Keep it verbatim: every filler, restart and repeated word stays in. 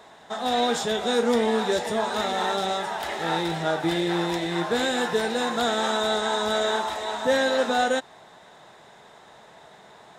عاشق روی تو ام ای حبیب دل من دل بر